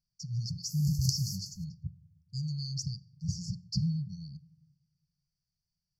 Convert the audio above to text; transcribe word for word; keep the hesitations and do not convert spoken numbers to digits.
So here's what's the impetus of this trip. I realised that this is a tour guide.